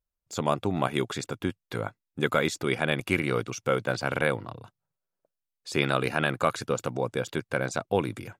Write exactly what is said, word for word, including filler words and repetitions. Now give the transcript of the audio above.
Soman tummahiuksista tyttöä, joka istui hänen kirjoituspöytänsä reunalla. Siinä oli hänen kaksitoistavuotias tyttärensä Olivia.